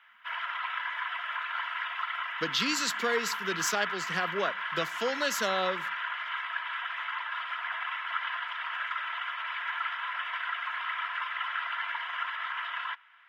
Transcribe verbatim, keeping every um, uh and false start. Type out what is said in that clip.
But Jesus prays for the disciples to have what? The fullness of